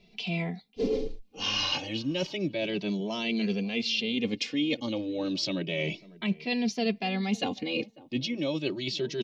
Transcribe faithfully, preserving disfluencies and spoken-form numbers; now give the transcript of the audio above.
care. There's nothing better than lying under the nice shade of a tree on a warm summer day. I couldn't have said it better myself, Nate. Did you know that researchers